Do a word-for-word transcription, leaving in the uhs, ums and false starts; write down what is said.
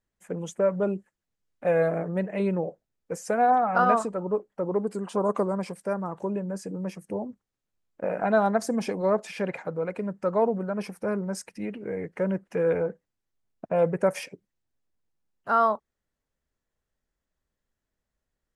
في المستقبل آه، من اي نوع. بس انا عن نفسي اه تجربه تجربه الشراكه اللي انا شفتها مع كل الناس اللي انا شفتهم، آه، انا عن نفسي مش جربت اشارك حد، ولكن التجارب اللي انا شفتها لناس كتير آه، كانت آه، آه، بتفشل. اه